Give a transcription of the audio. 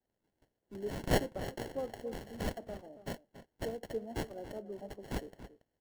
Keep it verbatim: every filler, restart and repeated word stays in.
Il est fixé par trois grosses billes apparentes, directement sur la table renforcée.